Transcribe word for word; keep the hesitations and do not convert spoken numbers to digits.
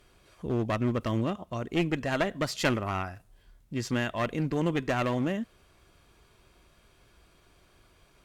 वो बाद में बताऊंगा, और एक विद्यालय बस चल रहा है जिसमें, और इन दोनों विद्यालयों में